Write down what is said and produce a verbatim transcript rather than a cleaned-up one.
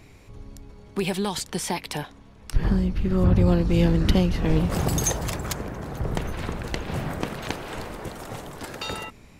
We have lost the sector. How many people already want to be having tanks already?